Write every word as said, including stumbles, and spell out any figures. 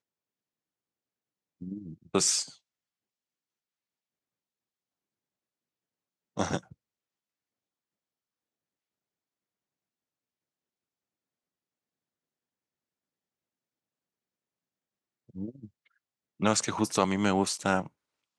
Mm, Pues, ajá, mm. No, es que justo a mí me gusta.